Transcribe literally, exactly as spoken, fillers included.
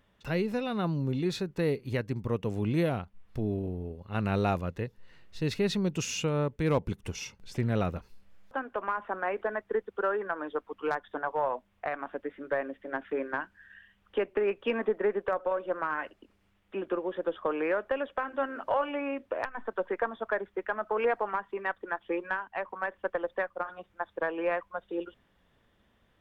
Θα ήθελα να μου μιλήσετε για την πρωτοβουλία που αναλάβατε σε σχέση με τους πυρόπληκτους στην Ελλάδα. Όταν το μάθαμε, ήταν τρίτη πρωί νομίζω που τουλάχιστον εγώ έμαθα τι συμβαίνει στην Αθήνα και εκείνη την τρίτη το απόγευμα λειτουργούσε το σχολείο. Τέλος πάντων όλοι αναστατωθήκαμε, σοκαριστήκαμε. Πολλοί από εμάς είναι από την Αθήνα, έχουμε έρθει τα τελευταία χρόνια στην Αυστραλία, έχουμε φίλους.